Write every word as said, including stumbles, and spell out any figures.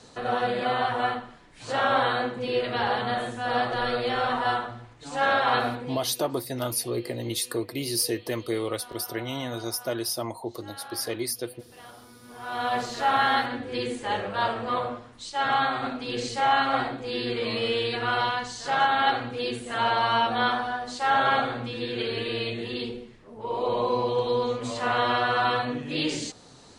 Масштабы финансово-экономического кризиса и темпы его распространения застали самых опытных специалистов